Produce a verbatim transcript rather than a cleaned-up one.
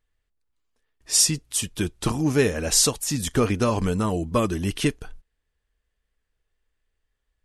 Si tu te trouvais à la sortie du corridor menant au banc de l'équipe,